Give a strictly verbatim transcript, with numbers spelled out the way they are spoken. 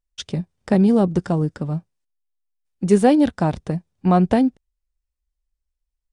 Камила Абдыкалыкова. Дизайнер карты Монтань.